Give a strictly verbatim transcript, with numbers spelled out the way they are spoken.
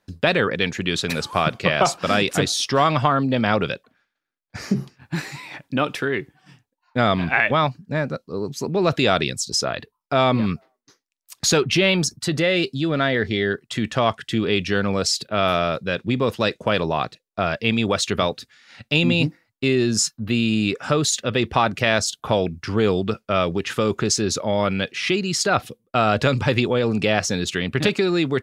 better at introducing this podcast, but I, I strong-armed him out of it. Not true. Um, right. Well, eh, that, we'll let the audience decide. Um, yeah. So, James, today you and I are here to talk to a journalist uh, that we both like quite a lot, uh, Amy Westervelt. Amy mm-hmm. is the host of a podcast called Drilled, uh, which focuses on shady stuff uh, done by the oil and gas industry. And particularly, we're